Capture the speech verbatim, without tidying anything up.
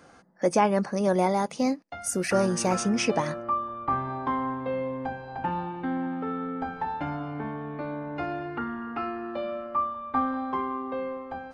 和家人朋友聊聊天，诉说一下心事吧。